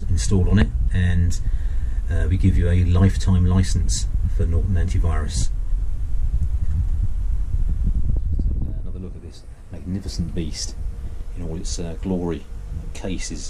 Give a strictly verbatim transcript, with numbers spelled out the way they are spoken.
installed on it, and uh, we give you a lifetime license for Norton Antivirus. Another look at this magnificent beast in all its uh, glory. Case is